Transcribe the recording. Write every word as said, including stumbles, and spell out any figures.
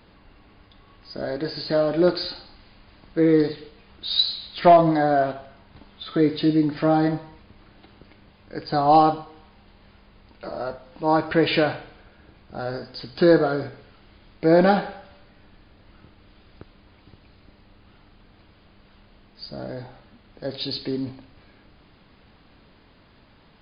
So this is how it looks. Very strong uh, square tubing frame. It's a hard, uh, high pressure. Uh, it's a turbo burner. So that's just been